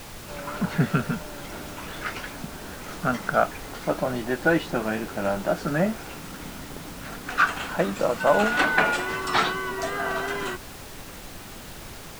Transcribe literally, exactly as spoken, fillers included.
なんか外に出たい人がいるから出すね。はい、どうぞ。